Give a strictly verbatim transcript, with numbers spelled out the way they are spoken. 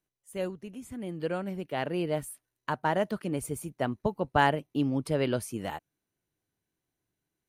Se utilizan en drones de carreras, aparatos que necesitan poco par y mucha velocidad.